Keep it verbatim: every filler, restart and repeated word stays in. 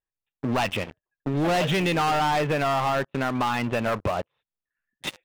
Legend. Legend in our eyes and our hearts and our minds and our butts.